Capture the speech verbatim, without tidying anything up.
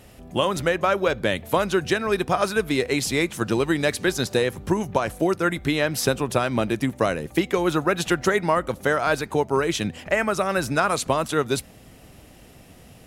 Loans made by WebBank. Funds are generally deposited via A C H for delivery next business day if approved by four thirty p.m. Central Time, Monday through Friday. FICO is a registered trademark of Fair Isaac Corporation. Amazon is not a sponsor of this